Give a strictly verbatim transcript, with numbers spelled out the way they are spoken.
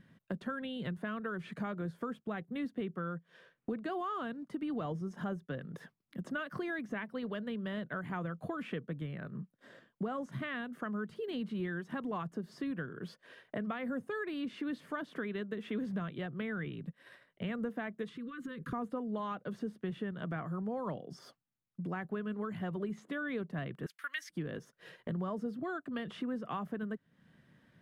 attorney and founder of Chicago's first black newspaper, would go on to be Wells's husband. It's not clear exactly when they met or how their courtship began. Wells had, from her teenage years, had lots of suitors, and by her thirties, she was frustrated that she was not yet married, and the fact that she wasn't caused a lot of suspicion about her morals. Black women were heavily stereotyped as promiscuous, and Wells's work meant she was often in the